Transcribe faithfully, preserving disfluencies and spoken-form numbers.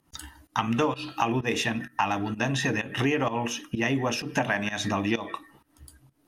Ambdós al·ludeixen a l'abundància de rierols i aigües subterrànies del lloc.